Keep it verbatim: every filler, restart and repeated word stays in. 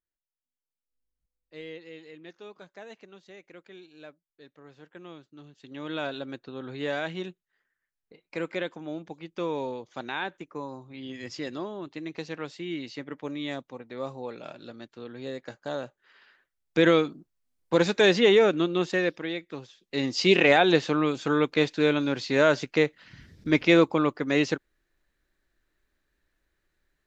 El, el- el método cascada es que no sé, creo que el, la- el profesor que nos, nos enseñó la, la metodología ágil, eh, creo que era como un poquito fanático y decía, no, tienen que hacerlo así, y siempre ponía por debajo la, la metodología de cascada. Pero por eso te decía yo, no, no sé de proyectos en sí reales, solo, solo lo que he estudiado en la universidad, así que me quedo con lo que me dice